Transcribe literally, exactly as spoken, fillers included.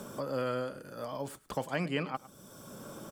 äh, auf, drauf eingehen.